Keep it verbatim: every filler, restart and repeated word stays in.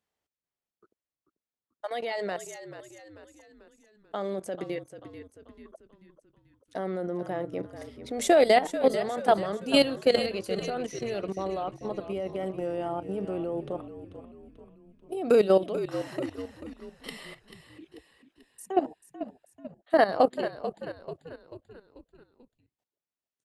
Bana gelmez. Anlatabiliyor. Anladım kankim. Şimdi şöyle, o zaman tamam. Diğer ülkelere geçelim. Şu an düşünüyorum vallahi aklıma da bir yer gelmiyor ya. Niye böyle oldu? Niye böyle oldu? Ha, okey.